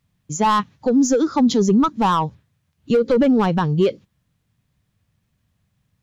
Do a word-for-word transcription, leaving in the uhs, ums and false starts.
ra, cũng giữ không cho dính mắc vào yếu tố bên ngoài bảng điện.